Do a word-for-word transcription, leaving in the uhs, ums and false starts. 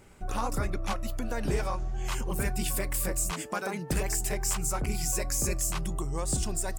Part reingepackt, ich bin dein Lehrer und werd dich wegfetzen. Bei deinen Dreckstexten sag ich sechs Sätzen. Du gehörst schon seit